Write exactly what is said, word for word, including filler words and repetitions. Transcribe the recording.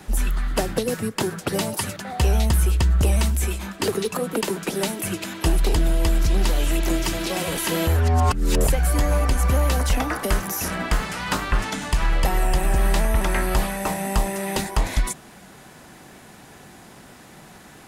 Black belly people plenty, Ganty, Ganty. Look, look, look, people plenty. Don't take no one ginger, you don't ginger yourself. Sexy ladies blow your trumpets.